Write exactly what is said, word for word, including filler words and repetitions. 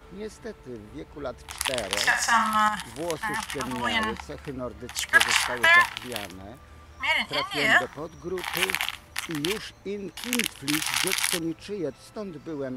Niestety w wieku lat czterech włosy ściemniały, cechy nordyckie zostały zachwiane. Trafiłem do podgrupy i już in Kindflich dziecko niczyje, stąd byłem